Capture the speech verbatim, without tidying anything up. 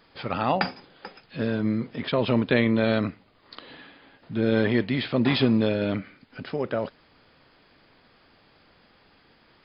verhaal. Um, ik zal zo meteen uh, de heer Dies van Diezen uh, het voortouw